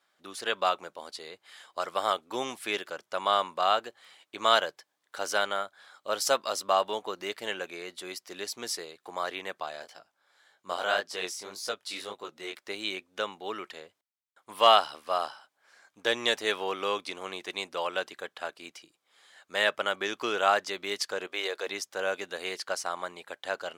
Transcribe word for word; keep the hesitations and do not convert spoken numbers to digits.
دوسرے باغ میں پہنچے اور وہاں گھوم پھر کر تمام باغ، عمارت، خزانہ اور سب اسبابوں کو دیکھنے لگے جو اس طلسم سے کماری نے پایا تھا۔ مہاراج جے سنگھ ان سب چیزوں کو دیکھتے ہی ایک دم بول اٹھے، واہ واہ، دھنیہ تھے وہ لوگ جنہوں نے اتنی دولت اکٹھا کی تھی۔ میں اپنا بالکل راجیہ بیچ کر بھی اگر اس طرح کے دہیج کا سامان اکٹھا کر